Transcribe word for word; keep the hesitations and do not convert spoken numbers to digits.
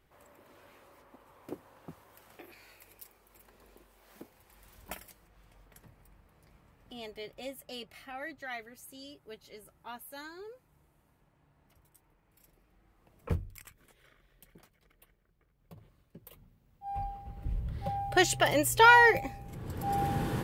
And it is a power driver seat, which is awesome. Push button start.